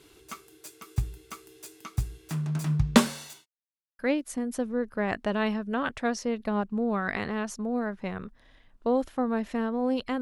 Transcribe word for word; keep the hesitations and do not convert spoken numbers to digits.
Great sense of regret that I have not trusted God more and asked more of Him, both for my family and